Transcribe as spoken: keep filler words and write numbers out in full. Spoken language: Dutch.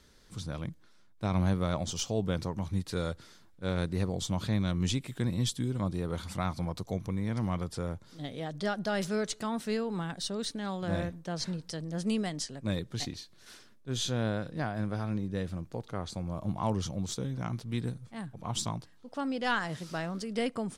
versnelling. Daarom hebben wij onze schoolband ook nog niet... Uh, uh, die hebben ons nog geen uh, muziekje kunnen insturen. Want die hebben gevraagd om wat te componeren. Maar dat, uh... nee, ja, Diverge kan veel, maar zo snel, uh, nee. dat, is niet, uh, dat is niet menselijk. Nee, precies. Nee. Dus uh, ja, en we hadden een idee van een podcast om, uh, om ouders ondersteuning aan te bieden ja. op afstand. Hoe kwam je daar eigenlijk bij? Want het idee komt